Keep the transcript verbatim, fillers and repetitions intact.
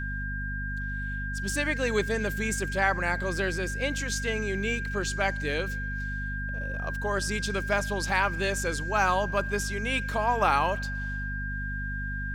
Specifically within the Feast of Tabernacles, there's this interesting, unique perspective. Uh, of course, each of the festivals have this as well, but this unique call out